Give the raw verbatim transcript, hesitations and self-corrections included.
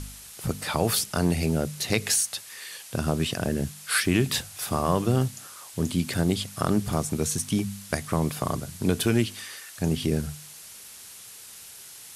Verkaufsanhänger Text. Da habe ich eine Schildfarbe und die kann ich anpassen. Das ist die Background-Farbe. Natürlich kann ich hier